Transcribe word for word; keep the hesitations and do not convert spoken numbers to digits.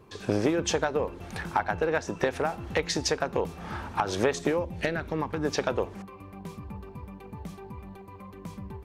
δύο τοις εκατό. Ακατέργαστη τέφρα έξι τοις εκατό. Ασβέστιο ένα κόμμα πέντε τοις εκατό.